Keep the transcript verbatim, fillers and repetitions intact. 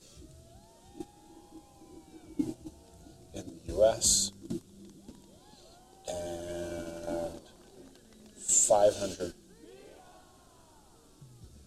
in the U S and five hundred